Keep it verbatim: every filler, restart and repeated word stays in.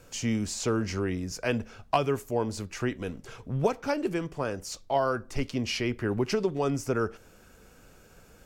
to surgeries and other forms of treatment. What kind of implants are taking shape here? Which are the ones that are